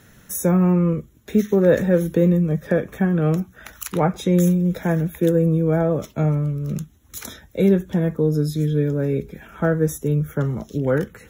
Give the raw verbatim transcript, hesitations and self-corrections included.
some people that have been in the cut kind of watching, kind of feeling you out. Um, Eight of Pentacles is usually like harvesting from work.